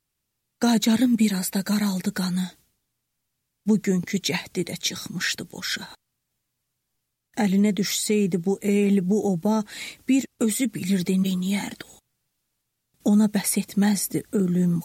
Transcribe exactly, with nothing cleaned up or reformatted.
Qacarın biraz da qaraldı qanı, bugünkü cəhdi də çıxmışdı boşa. Əlinə düşsəydi bu el, bu oba, bir özü bilirdi neyniyərdi o. Ona bəs etməzdi ölüm,